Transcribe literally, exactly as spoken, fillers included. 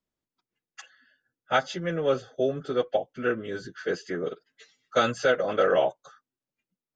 Ho Chi Minh was home to the popular music festival, Concert on the Rock.